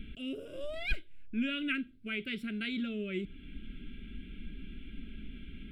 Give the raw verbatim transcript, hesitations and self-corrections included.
โอ้ยเรื่องนั้นไว้ใจฉันได้เลย